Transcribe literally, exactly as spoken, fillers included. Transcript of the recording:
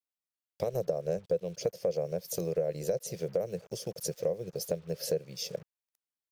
Pana dane będą przetwarzane w celu realizacji wybranych usług cyfrowych dostępnych w serwisie.